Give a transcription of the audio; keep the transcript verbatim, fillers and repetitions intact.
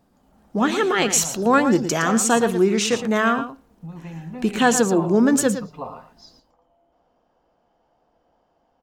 Why am I exploring the downside of leadership now? Because of a woman's ability.